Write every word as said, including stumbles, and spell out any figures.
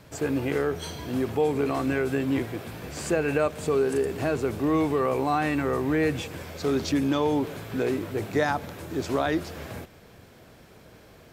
It's in here, and you bolt it on there, then you can set it up so that it has a groove or a line or a ridge so that you know the, the gap is right.